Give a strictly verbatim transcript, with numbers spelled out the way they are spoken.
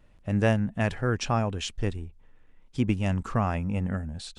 and then, at her childish pity, he began crying in earnest.